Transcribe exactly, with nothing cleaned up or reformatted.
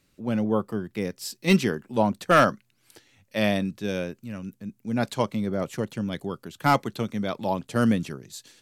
when a worker gets injured long term. And, uh, you know, and we're not talking about short term like workers' comp. We're talking about long term injuries.